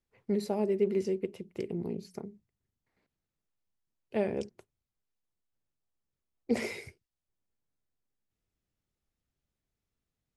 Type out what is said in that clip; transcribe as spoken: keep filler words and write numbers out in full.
Müsaade edebilecek bir tip değilim o yüzden. Evet.